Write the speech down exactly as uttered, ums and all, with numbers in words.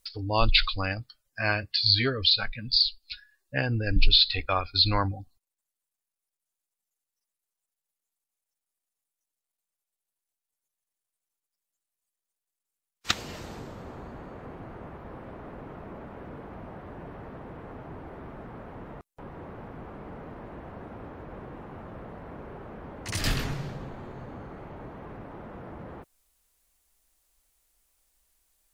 the launch clamp at zero seconds, and then just take off as normal.